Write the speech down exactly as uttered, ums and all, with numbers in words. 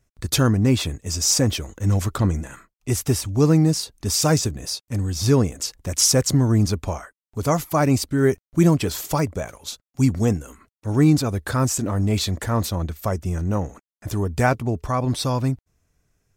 Determination is essential in overcoming them. It's this willingness, decisiveness, and resilience that sets Marines apart. With our fighting spirit, we don't just fight battles, we win them. Marines are the constant our nation counts on to fight the unknown. And through adaptable problem solving,